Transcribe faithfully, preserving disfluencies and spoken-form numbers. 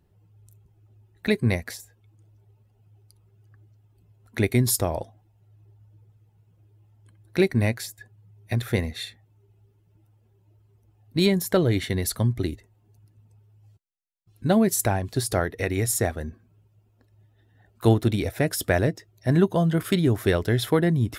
Click Next. Click Install. Click Next and Finish. The installation is complete. Now it's time to start A D S seven. Go to the Effects palette and look under Video Filters for the neat